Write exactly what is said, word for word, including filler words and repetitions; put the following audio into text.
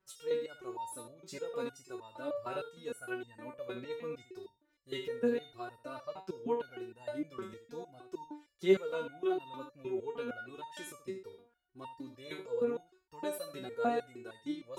Australia ಪ್ರವಾಸವು ಚಿರಪರಿಚಿತವಾದ ಭಾರತೀಯ ಸರಣಿಯ ನೋಟವನ್ನೇ ಹೊಂದಿತ್ತು, ಏಕೆಂದರೆ ಭಾರತ ಹತ್ತು ಓಟಗಳಿಂದ ಹಿಂದುಳಿದಿತ್ತು ಮತ್ತು ಕೇವಲ ನೂರ ನಲವತ್ಮೂರು ಓಟಗಳನ್ನು ರಕ್ಷಿಸುತ್ತಿತ್ತು ಮತ್ತು ದೇವ್ ಅವರು ತೊಡೆಸಂದಿನ ಗಾಯದಿಂದಾಗಿ